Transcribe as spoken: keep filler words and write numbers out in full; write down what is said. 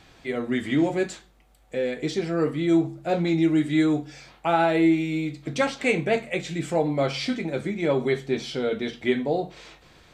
a review of it. Uh, is this a review? A mini review? I just came back actually from uh, shooting a video with this uh, this gimbal.